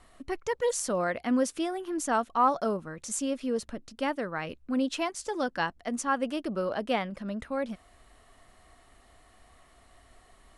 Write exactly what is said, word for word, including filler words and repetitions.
picked up his sword and was feeling himself all over to see if he was put together right when he chanced to look up and saw the Gigaboo again coming toward him.